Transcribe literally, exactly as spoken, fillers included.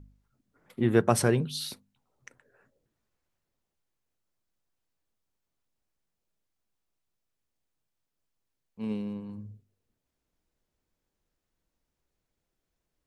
E ver passarinhos. Hum,